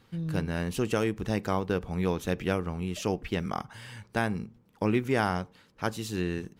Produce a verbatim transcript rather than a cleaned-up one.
嗯、可能受教育不太高的朋友才比较容易受骗嘛。但 Olivia 她其实